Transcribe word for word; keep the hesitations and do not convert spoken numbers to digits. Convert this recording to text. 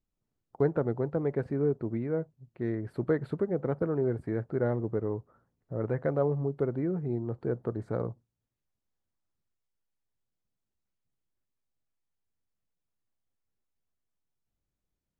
Cuéntame, cuéntame qué ha sido de tu vida, que supe, supe que entraste a la universidad a estudiar algo, pero la verdad es que andamos muy perdidos y no estoy actualizado.